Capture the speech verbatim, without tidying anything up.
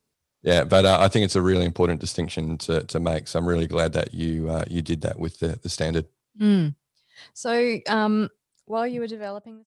Yeah, but uh, I think it's a really important distinction to to make. So I'm really glad that you uh, you did that with the, the standard. Mm. So um, while you were developing